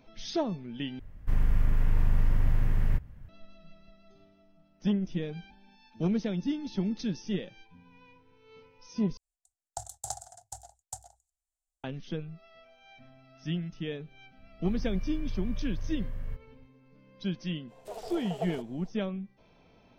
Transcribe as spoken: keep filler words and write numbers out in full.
上岭。今天我们向英雄致谢，谢谢安生。今天我们向英雄致敬，致敬岁月无疆，